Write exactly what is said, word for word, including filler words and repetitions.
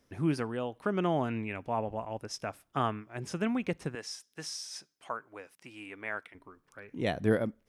who's a real criminal and, you know, blah, blah, blah, all this stuff. Um, and so then we get to this this part with the American group, right? Yeah, they're um,